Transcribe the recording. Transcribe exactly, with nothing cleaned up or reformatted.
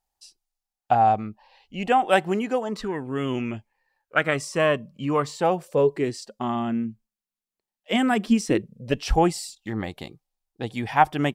um, you don't like when you go into a room, like I said, you are so focused on, and like he said, the choice you're making. Like you have to make